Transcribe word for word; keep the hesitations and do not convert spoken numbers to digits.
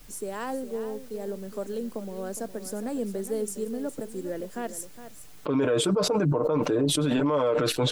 hice algo que a lo mejor le incomodó a esa persona y en vez de decírmelo prefirió alejarse. Pues mira, eso es bastante importante, ¿eh? Eso se llama responsabilidad.